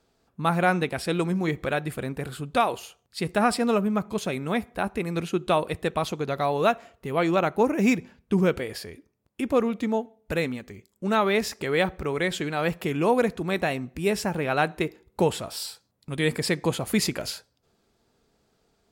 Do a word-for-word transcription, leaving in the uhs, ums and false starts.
más grande que hacer lo mismo y esperar diferentes resultados. Si estás haciendo las mismas cosas y no estás teniendo resultados, este paso que te acabo de dar te va a ayudar a corregir tu G P S. Y por último, premiate. Una vez que veas progreso y una vez que logres tu meta, empieza a regalarte cosas. No tienes que ser cosas físicas.